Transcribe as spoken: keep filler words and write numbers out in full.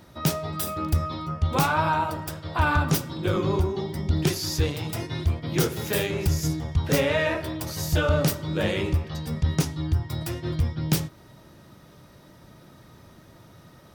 While I'm noticing your face there so late,